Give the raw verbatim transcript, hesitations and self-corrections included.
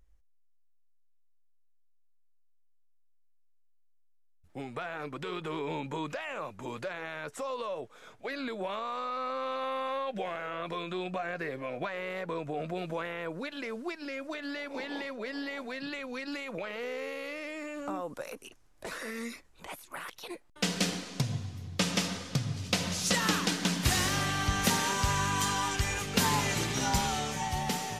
Boom bam ba doo doo boom down boom down solo Willy one one boom boom bam boom boom boom boom boom Willy Willy Willy Willy Willy Willy Willy wham. Oh baby, that's rockin'.